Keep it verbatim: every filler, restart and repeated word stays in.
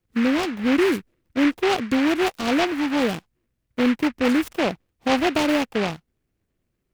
ᱱᱚᱣᱟ ᱜᱷᱩᱲᱤ ᱩᱱᱠᱩᱣᱟᱜ ᱫᱩᱣᱟᱹᱨ ᱨᱮ ᱟᱞᱚᱢ ᱦᱚᱦᱚᱭᱟ ᱾ ᱩᱱᱠᱩ ᱯᱩᱞᱤᱥ ᱠᱚ ᱦᱚᱦᱚ ᱫᱟᱲᱮ ᱟᱠᱚᱣᱟ ᱾